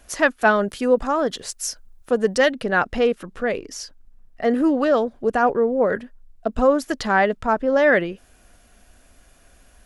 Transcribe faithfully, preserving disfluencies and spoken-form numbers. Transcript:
have found few apologists, for the dead cannot pay for praise, and who will, without reward, oppose the tide of popularity?